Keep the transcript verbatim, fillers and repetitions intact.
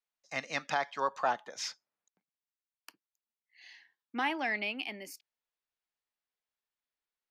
and impact your practice? My learning in this